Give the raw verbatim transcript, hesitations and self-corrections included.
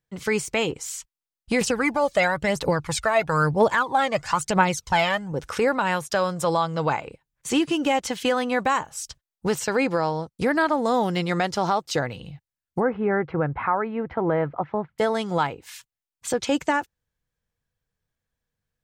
and free space. Your Cerebral therapist or prescriber will outline a customized plan with clear milestones along the way, so you can get to feeling your best. With Cerebral, you're not alone in your mental health journey. We're here to empower you to live a fulfilling life. So take that